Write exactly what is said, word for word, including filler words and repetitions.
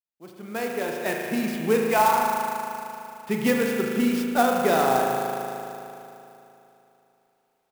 was to make us at peace with God, to give us the peace of God,